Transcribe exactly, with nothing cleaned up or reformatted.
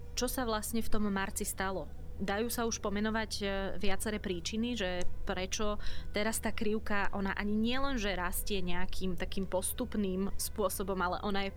Čo sa vlastne v tom marci stalo? Dajú sa už pomenovať viaceré príčiny, že prečo teraz tá krivka, ona ani nie len, že rastie nejakým takým postupným spôsobom, ale ona je